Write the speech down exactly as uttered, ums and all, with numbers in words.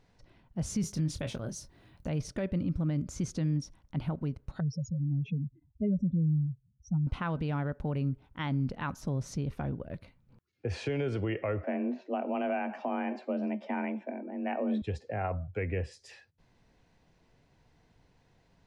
a systems specialist. They scope and implement systems and help with process automation. They also do some Power B I reporting and outsource C F O work. As soon as we opened, like one of our clients was an accounting firm, and that was just our biggest